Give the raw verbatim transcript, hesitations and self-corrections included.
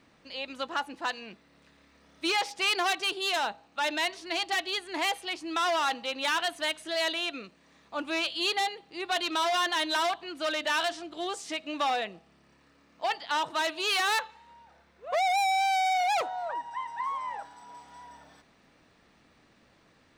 ebenso passend fanden. Wir stehen heute hier, weil Menschen hinter diesen hässlichen Mauern den Jahreswechsel erleben und wir ihnen über die Mauern einen lauten, solidarischen Gruß schicken wollen. Und auch weil wir